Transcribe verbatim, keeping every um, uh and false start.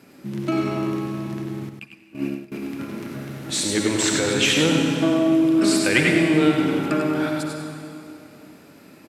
Снегом сказочно, старинно.